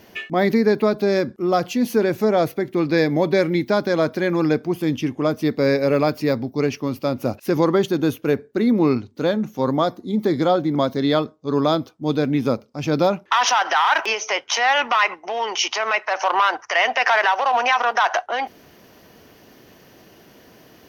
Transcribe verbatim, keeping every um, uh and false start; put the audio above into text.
Mai întâi de toate, la ce se referă aspectul de modernitate la trenurile puse în circulație pe relația București-Constanța? Se vorbește despre primul tren format integral din material rulant modernizat. Așadar? Așadar, este cel mai bun și cel mai performant tren pe care l-a avut România vreodată. În